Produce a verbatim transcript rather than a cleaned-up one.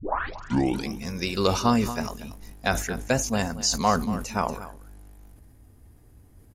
Ruling in the Lehigh Valley after Bethlehem's Martin Tower.